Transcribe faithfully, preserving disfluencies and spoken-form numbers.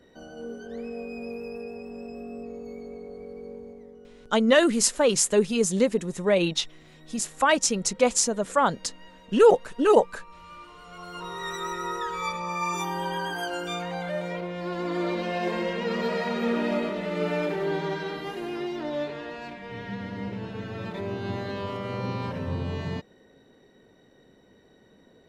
I know his face, though he is livid with rage. He's fighting to get to the front. Look, look!